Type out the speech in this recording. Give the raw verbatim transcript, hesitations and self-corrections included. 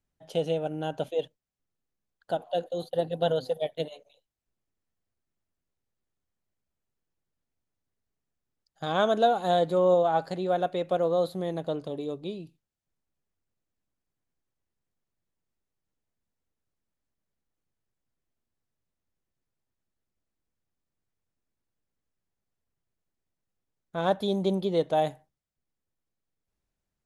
अच्छे से, वरना तो फिर कब तक दूसरे के भरोसे बैठे रहेंगे। हाँ मतलब अ, जो आखिरी वाला पेपर होगा उसमें नकल थोड़ी होगी। हाँ तीन दिन की देता है।